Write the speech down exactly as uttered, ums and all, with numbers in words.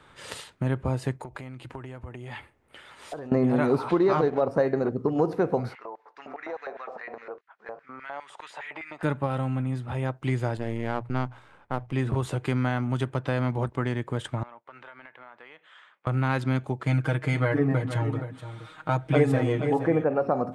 मेरे पास एक कोकेन की पुड़िया पड़ी है। अरे नहीं नहीं, यार नहीं उस पुड़िया को आप एक बार साइड में रखो, तुम मुझ पे फोकस करो, तुम पुड़िया को एक बार साइड में रखो यार। मैं उसको साइड ही नहीं कर पा रहा हूँ मनीष भाई, आप प्लीज़ आ जाइए आप ना। आप प्लीज़ हो सके, मैं मुझे पता है मैं बहुत बड़ी रिक्वेस्ट मांग रहा हूँ, पंद्रह मिनट में आ जाइए, वरना आज मैं कोकेन करके ही बैठ नहीं नहीं बैठ नहीं जाऊँगा। नहीं, आप अरे प्लीज़ नहीं नहीं, आइए। कोकेन का नशा मत